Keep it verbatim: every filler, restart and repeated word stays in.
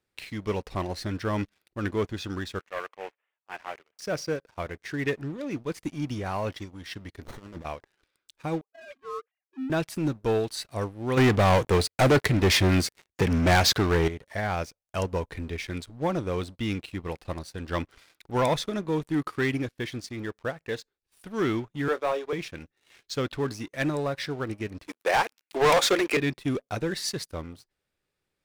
cubital tunnel syndrome. We're going to go through some research articles on how to assess it, how to treat it, and really what's the etiology we should be concerned about. However, nuts and the bolts are really about those other conditions that masquerade as elbow conditions, one of those being cubital tunnel syndrome. We're also going to go through creating efficiency in your practice through your evaluation. So towards the end of the lecture, we're going to get into that. We're also going to get into other systems